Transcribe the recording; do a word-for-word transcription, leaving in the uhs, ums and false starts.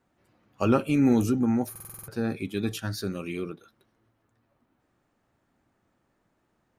حالا این موضوع به ما فرصت ایجاد چند سناریو رو داد.